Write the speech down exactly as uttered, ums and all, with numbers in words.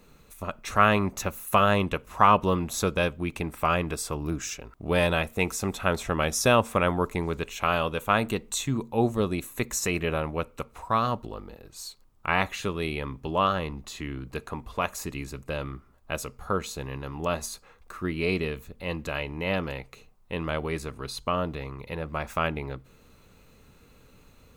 f- trying to find a problem so that we can find a solution. When I think sometimes for myself, when I'm working with a child, if I get too overly fixated on what the problem is, I actually am blind to the complexities of them as a person and am less creative and dynamic in my ways of responding and of my finding a